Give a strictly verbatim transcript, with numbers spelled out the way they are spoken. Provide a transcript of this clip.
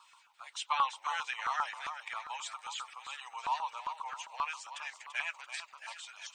Expound where they are. I think uh, most of us are familiar with all of them. Of course, one is the Ten Commandments, Exodus